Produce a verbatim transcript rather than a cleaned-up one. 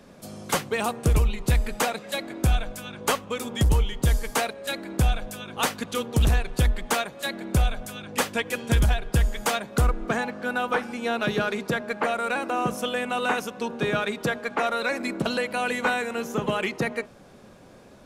ਖੱਬੇ ਹੱਥ ਰੋਲੀ ਚੈੱਕ ਕਰ ਚੈੱਕ ਕਰ ਗੱਭਰੂ ਦੀ ਬੋਲੀ ਚੈੱਕ ਕਰ ਚੈੱਕ ਕਰ ਅੱਖ ਚੋਂ ਤੂੰ ਲਹਿਰ ਚੈੱਕ ਕਰ ਚੈੱਕ ਕਰ ਕਿੱਥੇ ਕਿੱਥੇ ਵਹਿਰ ਚੈੱਕ ਕਰ ਕਰ ਪਹਿਨ ਕਨਵੈਲੀਆਂ ਨਾ ਯਾਰੀ ਚੈੱਕ ਕਰ ਰਹਿੰਦਾ ਅਸਲੇ ਨਾਲ ਐਸ ਤੂੰ ਤਿਆਰੀ ਚੈੱਕ ਕਰ ਰਹਿੰਦੀ ਥੱਲੇ ਕਾਲੀ ਵੈਗਨ ਸਵਾਰੀ ਚੈੱਕ